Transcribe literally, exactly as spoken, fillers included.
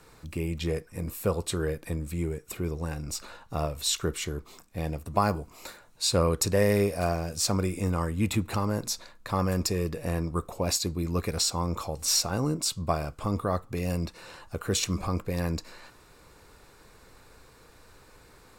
gauge it and filter it and view it through the lens of Scripture and of the Bible. So today, uh, somebody in our YouTube comments commented and requested we look at a song called Silence by a punk rock band, a Christian punk band.